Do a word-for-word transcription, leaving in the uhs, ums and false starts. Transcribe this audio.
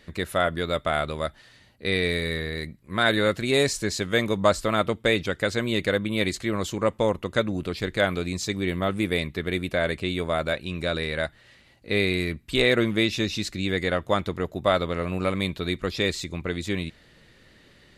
Anche Fabio da Padova. Eh, Mario da Trieste: se vengo bastonato peggio, a casa mia i carabinieri scrivono sul rapporto caduto cercando di inseguire il malvivente per evitare che io vada in galera. Eh, Piero invece ci scrive che era alquanto preoccupato per l'annullamento dei processi con previsioni di